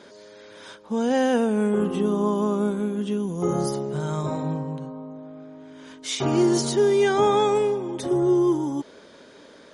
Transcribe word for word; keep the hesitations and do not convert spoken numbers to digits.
where Georgia was found. She's too young to